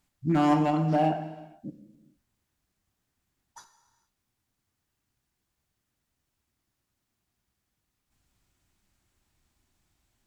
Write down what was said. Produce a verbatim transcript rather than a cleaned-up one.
No, vabbè.